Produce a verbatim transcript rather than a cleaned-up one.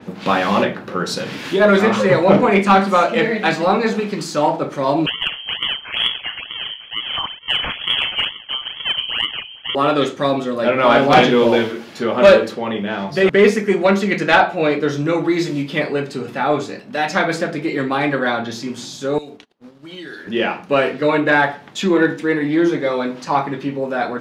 bionic person. Yeah, it was interesting. At one point he talked about if, as long as we can solve the problem. A lot of those problems are like, I don't know, I plan to live to one hundred twenty but now. So. They basically, once you get to that point, there's no reason you can't live to a thousand. That type of stuff to get your mind around just seems so weird. Yeah. But going back two hundred, three hundred years ago and talking to people that were